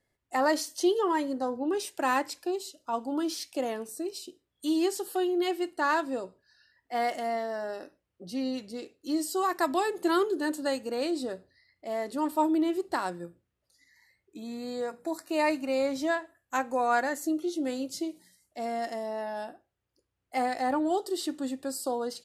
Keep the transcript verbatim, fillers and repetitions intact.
elas tinham ainda algumas práticas, algumas crenças, e isso foi inevitável. É, é, de, de, isso acabou entrando dentro da igreja é, de uma forma inevitável. E porque a igreja agora simplesmente é, é, é, eram outros tipos de pessoas